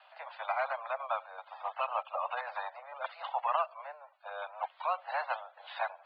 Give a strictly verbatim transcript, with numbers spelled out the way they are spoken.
لكن في العالم لما بتتطرق لقضايا زي دي بيبقى في خبراء من نقاد هذا الفن